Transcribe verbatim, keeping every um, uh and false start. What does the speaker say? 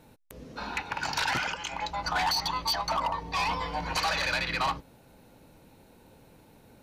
Class D小狗。八点来你这边吗？